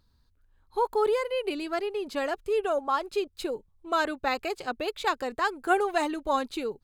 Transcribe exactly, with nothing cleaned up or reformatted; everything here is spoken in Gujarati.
હું કુરિયરની ડિલિવરીની ઝડપથી રોમાંચિત છું. મારું પેકેજ અપેક્ષા કરતાં ઘણું વહેલું પહોંચ્યું!